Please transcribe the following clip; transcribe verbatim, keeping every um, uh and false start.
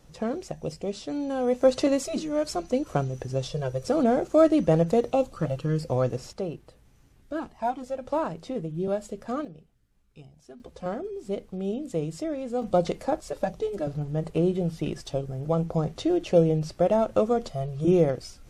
term sequestration uh, refers to the seizure of something from the possession of its owner for the benefit of creditors or the state. But how does it apply to the U S economy? In simple terms, it means a series of budget cuts affecting government agencies totaling one point two trillion dollars spread out over ten years.